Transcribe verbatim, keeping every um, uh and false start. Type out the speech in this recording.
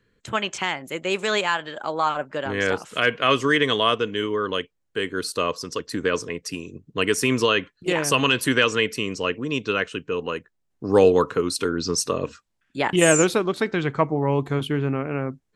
twenty tens. They, they really added a lot of good yeah, stuff. I, I was reading a lot of the newer, like, bigger stuff since like two thousand eighteen. Like, it seems like yeah. someone in two thousand eighteen is like, we need to actually build like roller coasters and stuff. Yes. Yeah, there's a, looks like there's a couple roller coasters and a, and a